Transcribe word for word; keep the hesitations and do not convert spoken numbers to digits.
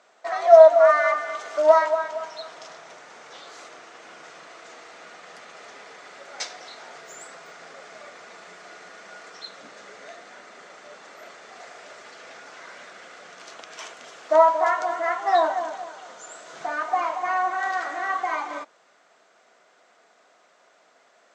โยมมาตัวโปรดฟังอีกครั้งหนึ่งสามแปดเก้าห้าห้าแปดหนึ่ง